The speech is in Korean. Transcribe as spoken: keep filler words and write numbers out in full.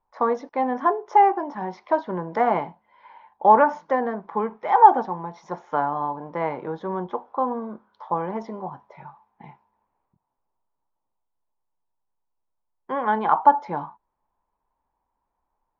저희 집게는 산책은 잘 시켜주는데 어렸을 때는 볼 때마다 정말 짖었어요. 근데 요즘은 조금 덜해진 것 같아요. 네. 음, 아니, 아파트요.